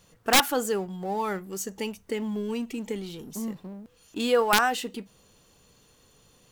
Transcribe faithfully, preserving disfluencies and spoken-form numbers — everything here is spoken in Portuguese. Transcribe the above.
pra fazer humor, você tem que ter muita inteligência. Uhum. E eu acho que